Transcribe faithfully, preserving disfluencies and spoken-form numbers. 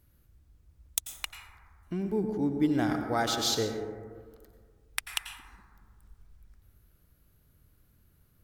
Mbuukuu bi na wɔahyehyɛ.